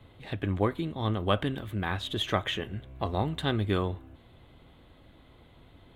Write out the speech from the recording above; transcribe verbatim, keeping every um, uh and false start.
had been working on a weapon of mass destruction a long time ago.